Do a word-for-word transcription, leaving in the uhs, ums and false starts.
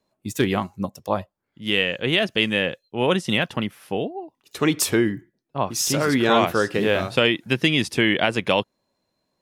he's too young not to play. Yeah, he has been there. Well, what is he now? twenty-four? twenty-two. Oh, he's Jesus so young Christ. For a keeper. Yeah. So the thing is, too, as a goalkeeper,